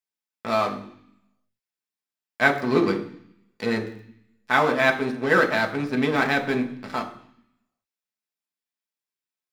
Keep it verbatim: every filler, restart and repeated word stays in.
Um, absolutely. And how it happens, where it happens, it may not happen. Uh,